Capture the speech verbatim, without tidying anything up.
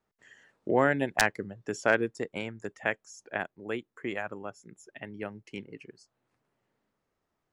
Warren and Ackerman decided to aim the text at late pre-adolescents and young teenagers.